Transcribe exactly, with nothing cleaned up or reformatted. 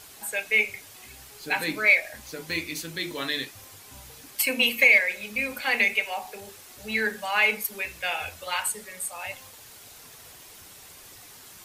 That's a big, it's that's a big, rare. It's a big, it's a big one, isn't it? To be fair, you do kind of give off the weird vibes with the glasses inside.